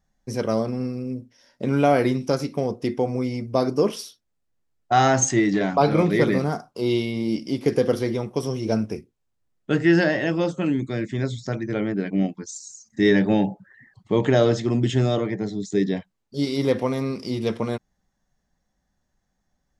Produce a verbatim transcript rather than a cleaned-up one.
encerrado en un, en un laberinto así como tipo muy backdoors, Ah, sí, ya, pero backrooms, horrible. perdona, y, y que te perseguía un coso gigante. Pues que esa- eran juegos con el, con el fin de asustar literalmente, era como, pues, sí, era como juego creado así con un bicho enorme que te asuste y ya. Y, y le ponen, y le ponen